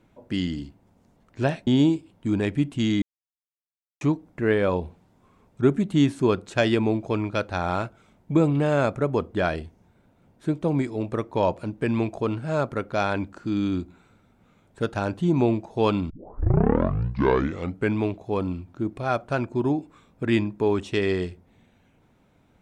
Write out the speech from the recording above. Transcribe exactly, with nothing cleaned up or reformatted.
ปีและนี้อยู่ในพิธีชุกเดรลหรือพิธีสวดชัยมงคลคาถาเบื้องหน้าพระบทใหญ่ซึ่งต้องมีองค์ประกอบอันเป็นมงคลห้าประการคือสถานที่มงคลใหญ่อันเป็นมงคลคือภาพท่านคุรุรินโปเช